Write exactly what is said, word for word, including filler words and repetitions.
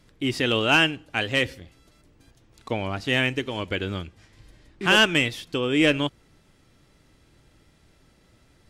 y se lo dan al jefe, como básicamente como perdón. James todavía no